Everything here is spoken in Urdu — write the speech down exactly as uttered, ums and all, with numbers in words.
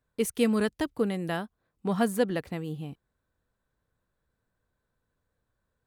اس کے مرتب کنندہ مہذب لکھنوی ہیں ۔